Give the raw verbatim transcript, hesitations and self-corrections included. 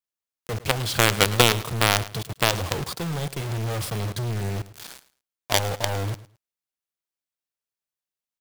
een plan schrijven we leuk, maar tot een bepaalde hoogte merk ik in de loop van het doen nu al, al